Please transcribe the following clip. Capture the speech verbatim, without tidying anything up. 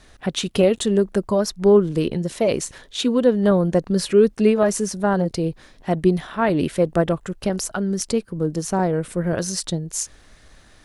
Had she cared to look the cause boldly in the face, she would have known that Miss Ruth Levice's vanity had been highly fed by Doctor Kemp's unmistakable desire for her assistance.